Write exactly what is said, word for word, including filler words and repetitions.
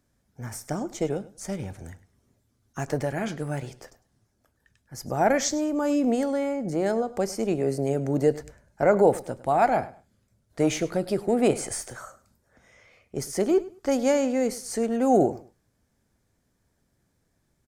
Настал черед царевны. А Тодараш говорит: «С барышней, мои милые, дело посерьезнее будет. Рогов-то пара, да еще каких увесистых. Исцелить-то я ее исцелю.